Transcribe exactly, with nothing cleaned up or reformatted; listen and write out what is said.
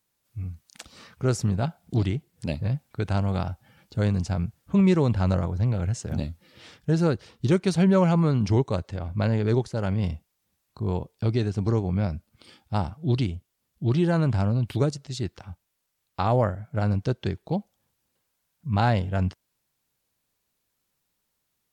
음, 그렇습니다. 우리. 네. 네. 그 단어가 저희는 참 흥미로운 단어라고 생각을 했어요. 네. 그래서 이렇게 설명을 하면 좋을 것 같아요. 만약에 외국 사람이 그 여기에 대해서 물어보면 아, 우리. 우리라는 단어는 두 가지 뜻이 있다. our라는 뜻도 있고 my라는